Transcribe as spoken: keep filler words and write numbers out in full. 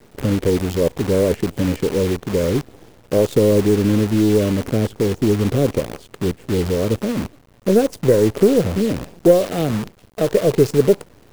ten pages left to go. I should finish it later today. Also, I did an interview on the Classical Theism podcast, which was a lot of fun. Oh, that's very cool. Yeah. Well, um, okay, okay. So the book